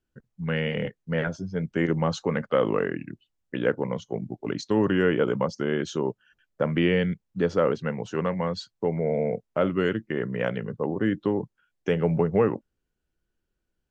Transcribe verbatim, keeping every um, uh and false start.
me, me hacen sentir más conectado a ellos, que ya conozco un poco la historia y además de eso, también, ya sabes, me emociona más como al ver que mi anime favorito tenga un buen juego.